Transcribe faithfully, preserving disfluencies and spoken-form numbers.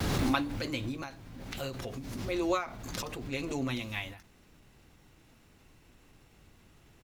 มันเป็นอย่างนี้มาเออผมไม่รู้ว่าเขาถูกเลี้ยงดูมายังไงนะ